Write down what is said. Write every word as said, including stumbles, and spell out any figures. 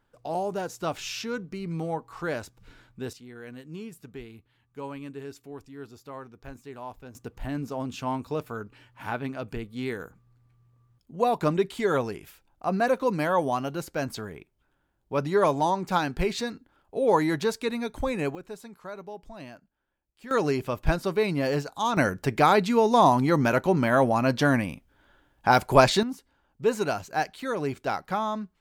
All that stuff should be more crisp this year, and it needs to be going into his fourth year as a starter. The Penn State offense depends on Sean Clifford having a big year. Welcome to Curaleaf, a medical marijuana dispensary. Whether you're a longtime patient or you're just getting acquainted with this incredible plant, Curaleaf of Pennsylvania is honored to guide you along your medical marijuana journey. Have questions? Visit us at curaleaf dot com